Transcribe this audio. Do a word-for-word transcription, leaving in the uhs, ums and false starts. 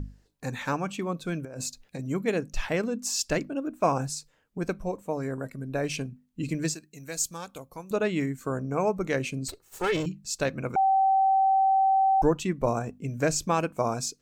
and how much you want to invest, and you'll get a tailored statement of advice with a portfolio recommendation. You can visit invest smart dot com dot a u for a no obligations free statement of advice. Brought to you by InvestSmart Advice